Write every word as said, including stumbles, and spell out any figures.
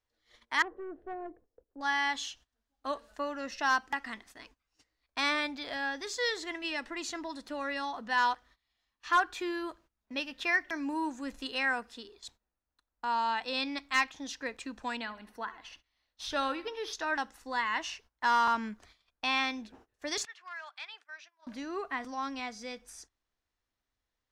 After Effects, Flash, Photoshop, that kind of thing. And uh, this is going to be a pretty simple tutorial about how to make a character move with the arrow keys uh, in ActionScript two point oh in Flash. So you can just start up Flash, um, and for this tutorial, any version will do as long as it's